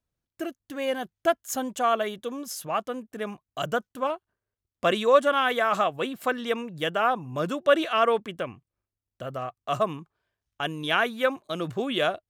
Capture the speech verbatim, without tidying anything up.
कर्तृत्वेन तत् सञ्चालयितुं स्वातन्त्र्यम् अदत्त्वा परियोजनायाः वैफल्यं यदा मदुपरि आरोपितं तदा अहम् अन्याय्यम् अनुभूय